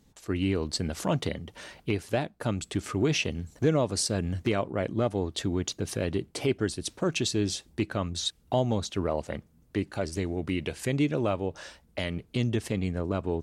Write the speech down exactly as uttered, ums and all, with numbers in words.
for yields in the front end. If that comes to fruition, then all of a sudden the outright level to which the Fed tapers its purchases becomes almost irrelevant, because they will be defending a level, and in defending the level,